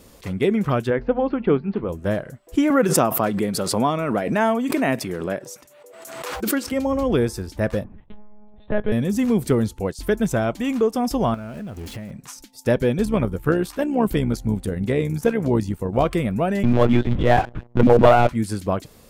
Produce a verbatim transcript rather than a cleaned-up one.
ten gaming projects have also chosen to build there. Here are the top five games on Solana right now you can add to your list. The first game on our list is STEPN. STEPN is a move-to-earn sports fitness app being built on Solana and other chains. STEPN is one of the first and more famous move-to-earn games that rewards you for walking and running while using the app. The mobile app uses blockchain